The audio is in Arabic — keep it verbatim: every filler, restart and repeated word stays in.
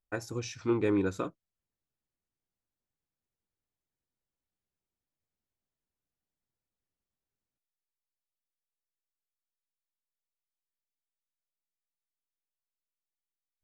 عايز تخش فنون جميلة صح؟